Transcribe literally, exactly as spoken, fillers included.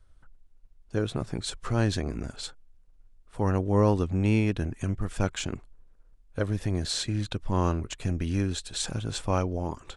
There's nothing surprising in this, for in a world of need and imperfection, everything is seized upon which can be used to satisfy want.